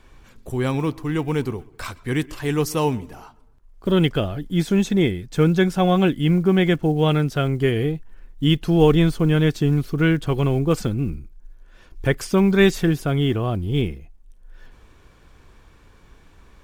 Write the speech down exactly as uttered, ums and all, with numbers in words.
고향으로 돌려보내도록 각별히 타일러 싸웁니다. 그러니까 이순신이 전쟁 상황을 임금에게 보고하는 장계에 이 두 어린 소년의 진술을 적어놓은 것은 백성들의 실상이 이러하니